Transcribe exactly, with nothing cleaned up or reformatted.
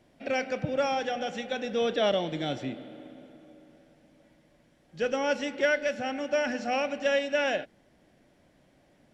Truck पूरा आ जाता सी, कदी दो चार आउंदियां सी। जदों असीं कहा कि सानू तां हिसाब चाहिदा है,